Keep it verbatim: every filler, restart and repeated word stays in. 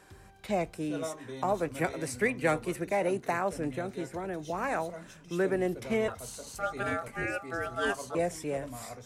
techies, all the ju- the street junkies. We got eight thousand junkies running wild, living in tents. Yes, yes.